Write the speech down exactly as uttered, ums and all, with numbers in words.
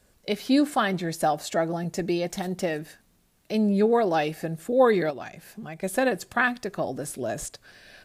If you find yourself struggling to be attentive in your life and for your life, like I said, it's practical, this list,